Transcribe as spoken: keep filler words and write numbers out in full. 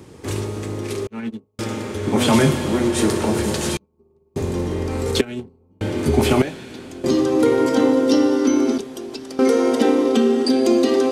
Vous confirmez? Oui, monsieur, je confirme. Thierry, vous confirmez?